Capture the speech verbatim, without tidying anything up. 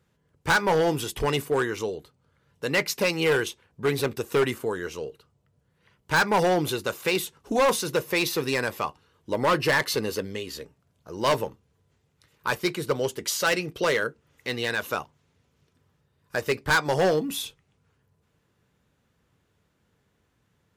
Pat Mahomes is twenty-four years old. The next ten years brings him to thirty-four years old. Pat Mahomes is the face. Who else is the face of the N F L? Lamar Jackson is amazing. I love him. I think he's the most exciting player in the N F L. I think Pat Mahomes